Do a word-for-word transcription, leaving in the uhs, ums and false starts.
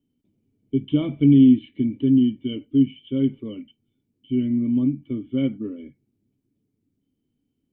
The Japanese continued their push southward during the month of February.